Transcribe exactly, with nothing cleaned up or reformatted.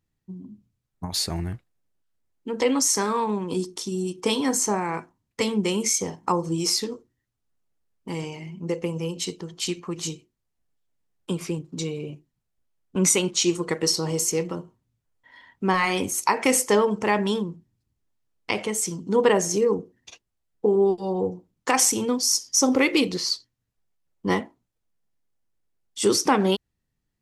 Noção, né? Não tem noção e que tem essa tendência ao vício, é, independente do tipo de, enfim, de incentivo que a pessoa receba. Mas a questão, pra mim, é que assim, no Brasil, os cassinos são proibidos, né? Justamente.